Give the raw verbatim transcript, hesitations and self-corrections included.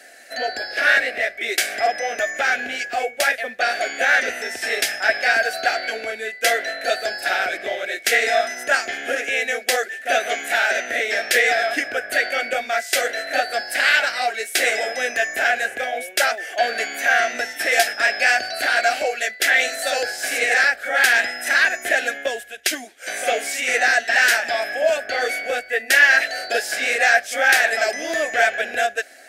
Smoke a pine in that bitch. I wanna find me a wife and buy her diamonds and shit. I gotta stop doing this dirt, cause I'm tired of going to jail. Stop putting in work, cause I'm tired of paying bail. Keep a take under my shirt, cause I'm tired of all this hell. Well, when the time is gonna stop, only time will tell. I got tired of holding pain, so shit, I cried. Tired of telling folks the truth, so shit, I lied. My fourth verse was denied, but shit, I tried. And I would rap another